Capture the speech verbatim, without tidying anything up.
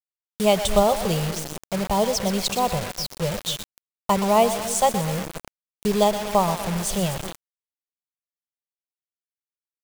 He had twelve leaves and about as many strawberries, which, on rising suddenly, he let fall from his hand.